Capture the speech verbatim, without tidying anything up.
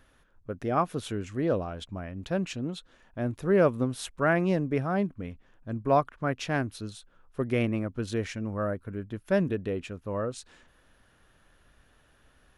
But the officers realized my intentions, and three of them sprang in behind me and blocked my chances for gaining a position where I could have defended Dejathoras